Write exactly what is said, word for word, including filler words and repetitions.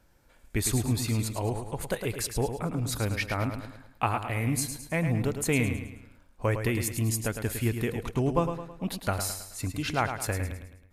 Besuchen Sie uns auch auf der Expo an unserem Stand A eins hundertzehn. Heute ist Dienstag, der vierte Oktober, und das sind die Schlagzeilen.